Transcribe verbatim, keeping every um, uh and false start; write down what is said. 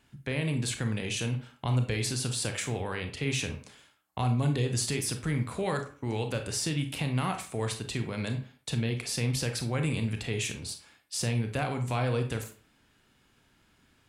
banning discrimination on the basis of sexual orientation. On Monday, the state Supreme Court ruled that the city cannot force the two women to make same-sex wedding invitations, saying that that would violate their